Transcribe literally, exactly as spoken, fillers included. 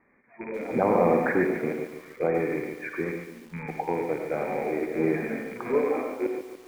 naho abakristo bayoberejwe n'uko bazamuye Yesu.